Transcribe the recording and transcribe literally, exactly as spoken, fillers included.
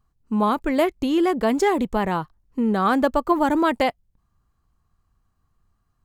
மாப்பிள்ளை டீல கஞ்சா அடிப்பாரா? நான் அந்த பக்கம் வர மாட்டேன்.